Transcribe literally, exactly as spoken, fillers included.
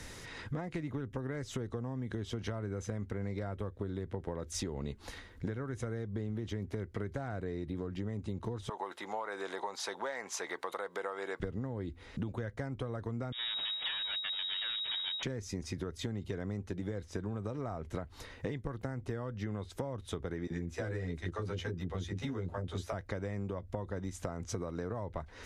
ma anche di quel progresso economico e sociale da sempre negato a quelle popolazioni. L'errore sarebbe invece interpretare i rivolgimenti in corso col timore delle conseguenze che potrebbero avere per noi. Dunque, accanto alla condanna successi in situazioni chiaramente diverse l'una dall'altra, è importante oggi uno sforzo per evidenziare che cosa c'è di positivo in quanto sta accadendo a poca distanza dall'Europa.